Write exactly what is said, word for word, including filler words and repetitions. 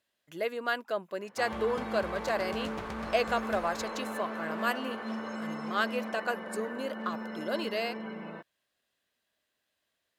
व्हडले विमान कंपनीच्या दोन कर्मचाऱ्यांनी एका प्रवाशाची फकाणां मारलीं आनी मागीर ताका जमनीर आपटिलो न्ही रे.